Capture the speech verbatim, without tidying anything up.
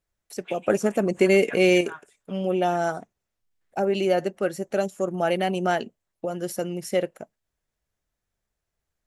Se puede aparecer, también tiene eh, como la habilidad de poderse transformar en animal cuando están muy cerca.